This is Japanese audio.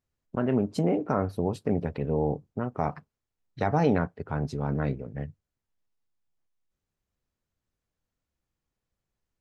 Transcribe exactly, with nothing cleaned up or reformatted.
まあでもいちねんかん過ごしてみたけど、なんか、やばいなって感じはないよね。